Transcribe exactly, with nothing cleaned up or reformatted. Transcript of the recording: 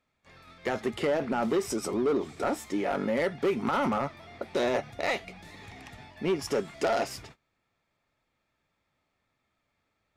Got the cab. Now this is a little dusty on there. Big Mama. What the heck? Needs to dust.